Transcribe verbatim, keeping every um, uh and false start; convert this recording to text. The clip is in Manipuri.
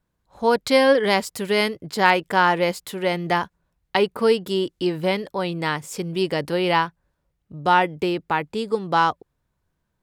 ꯍꯣꯇꯦꯜ ꯔꯦꯁꯇꯨꯔꯦꯟꯠ ꯖꯥꯏꯀꯥ ꯔꯦꯁꯇꯨꯔꯦꯟꯗ ꯑꯩꯈꯣꯏꯒꯤ ꯏꯚꯦꯟꯠ ꯑꯣꯏꯅ ꯁꯤꯟꯕꯤꯒꯗꯣꯏꯔꯥ? ꯕꯥꯔꯠꯗꯦ ꯄꯥꯔꯇꯤꯒꯨꯝꯕ